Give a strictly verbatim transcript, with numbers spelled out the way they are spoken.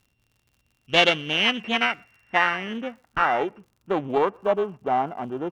that a man cannot find out the work that is done under the